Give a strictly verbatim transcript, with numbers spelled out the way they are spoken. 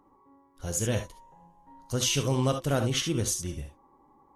Хәзрәт, кыз чыгылынлап тора, нишлибез, диде.